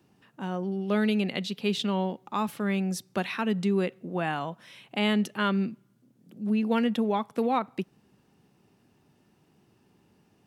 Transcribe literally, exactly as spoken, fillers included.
uh, learning and educational offerings, but how to do it well. And um, we wanted to walk the walk. Because